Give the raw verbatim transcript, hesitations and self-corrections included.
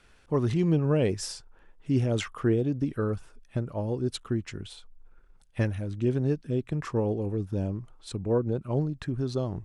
For the human race, he has created the earth and all its creatures, and has given it a control over them subordinate only to his own.